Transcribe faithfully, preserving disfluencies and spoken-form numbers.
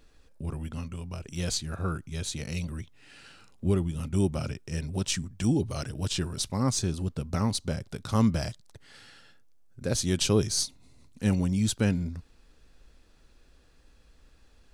What are we going to do about it? Yes, you're hurt. Yes, you're angry. What are we going to do about it? And what you do about it, what your response is, with the bounce back, the comeback, that's your choice. And when you spend